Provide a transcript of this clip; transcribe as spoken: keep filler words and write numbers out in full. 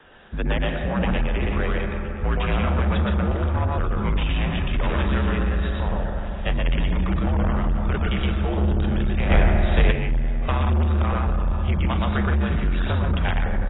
The next morning at daybreak, Morgiana went to the old father whom she always raised saw, and taking Gomorrah, put a piece of gold in his hand, saying, Father of God, you must bring with you seven tackle,